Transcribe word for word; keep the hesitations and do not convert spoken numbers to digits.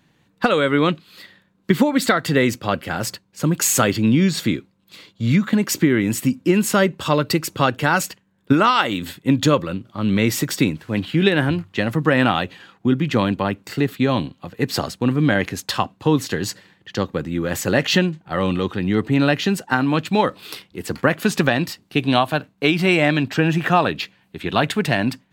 Hello everyone. Before we start today's podcast, some exciting news for you. You can experience the Inside Politics podcast live in Dublin on May sixteenth when Hugh Linehan, Jennifer Bray and I will be joined by Cliff Young of Ipsos, one of America's top pollsters, to talk about the U S election, our own local and European elections and much more. It's a breakfast event kicking off at eight a.m. in Trinity College. If you'd like to attend,